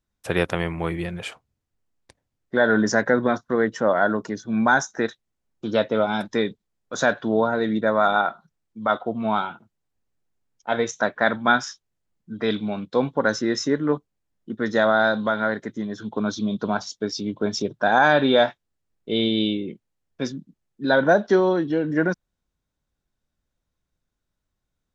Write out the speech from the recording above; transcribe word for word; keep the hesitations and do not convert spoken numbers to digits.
Estaría también muy bien eso. Claro, le sacas más provecho a, a lo que es un máster y ya te va, te, o sea, tu hoja de vida va, va como a, a destacar más del montón, por así decirlo, y pues ya va- van a ver que tienes un conocimiento más específico en cierta área. Eh, pues la verdad, yo, yo, yo no